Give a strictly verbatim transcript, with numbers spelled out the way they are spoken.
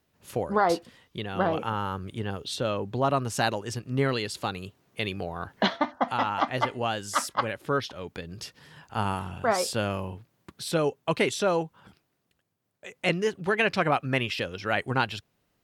for it. Right. You know, right. Um, you know, so Blood on the Saddle isn't nearly as funny anymore uh, as it was when it first opened. Uh, right. So, so okay, so, and this, we're going to talk about many shows, right? We're not just